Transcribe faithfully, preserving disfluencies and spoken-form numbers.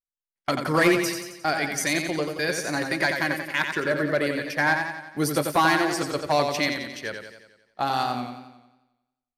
A great uh, example of this, and I think I kind of captured everybody in the chat, was the finals of the P O G Championship. Um,